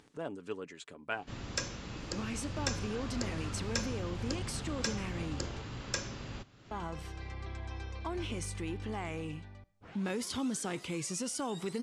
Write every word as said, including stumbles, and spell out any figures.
Then the villagers come back. Rise above the ordinary to reveal the extraordinary. Above. On History Play. Most homicide cases are solved within